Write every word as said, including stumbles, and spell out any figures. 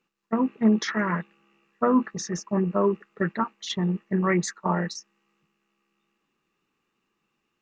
Road and Track focuses on both production and race cars.